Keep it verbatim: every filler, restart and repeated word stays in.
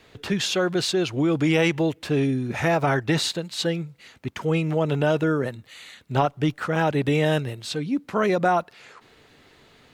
two services, we'll be able to have our distancing between one another and not be crowded in. And so you pray about